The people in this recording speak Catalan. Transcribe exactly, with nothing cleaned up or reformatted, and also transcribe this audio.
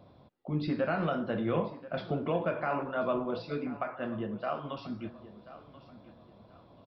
Considerant l'anterior, es conclou que cal una avaluació d'impacte ambiental no simplificada.